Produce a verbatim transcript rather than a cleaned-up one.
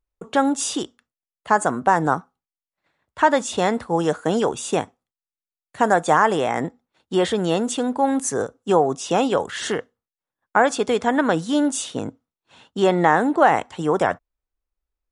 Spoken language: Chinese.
争气，他怎么办呢？他的前途也很有限。看到贾琏也是年轻公子，有钱有势，而且对他那么殷勤，也难怪他有点